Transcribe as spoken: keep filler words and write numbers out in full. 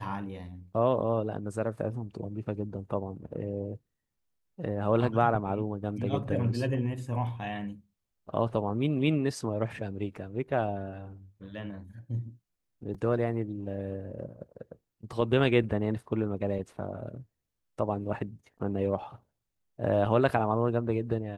عالية يعني. اه اه لا، المزارع بتاعتهم بتبقى نظيفة جدا طبعا. آه آه هقول لك بقى على عامة معلومة جامدة من جدا أكتر يا يوسف. البلاد اللي نفسي أروحها يعني. اه طبعا، مين مين نفسه ما يروحش امريكا؟ امريكا كلنا. من الدول يعني ال- متقدمة جدا يعني في كل المجالات، فطبعا الواحد يتمنى يروحها. آه هقول لك على معلومة جامدة جدا